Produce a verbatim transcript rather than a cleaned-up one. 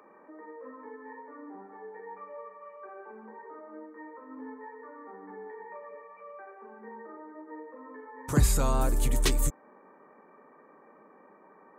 Press hard, keep the fake